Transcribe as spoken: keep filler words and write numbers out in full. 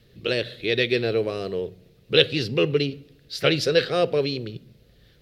Blech je degenerováno, blechy zblblí, stali se nechápavými.